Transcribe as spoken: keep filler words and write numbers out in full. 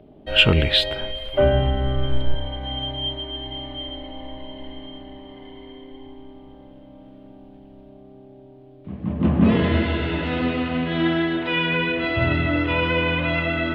solista.